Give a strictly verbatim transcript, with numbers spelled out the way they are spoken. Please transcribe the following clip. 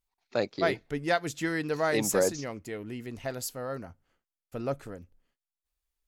Thank you. Right, but that was during the Ryan Sessegnon deal, leaving Hellas Verona for Lokeren.